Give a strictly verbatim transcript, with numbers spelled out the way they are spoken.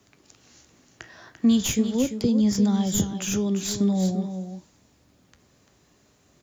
ничего ты не знаешь, Джон Сноу.